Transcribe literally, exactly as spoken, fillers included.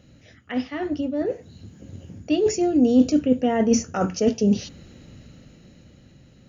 I have given things you need to prepare this object in here.